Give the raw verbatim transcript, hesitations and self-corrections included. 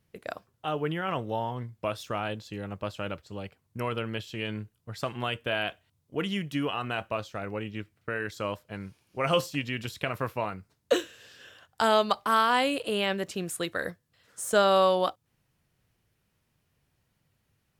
to go. Uh, when you're on a long bus ride, so you're on a bus ride up to like northern Michigan or something like that, what do you do on that bus ride? What do you do to prepare yourself? And what else do you do just kind of for fun? um, I am the team sleeper. So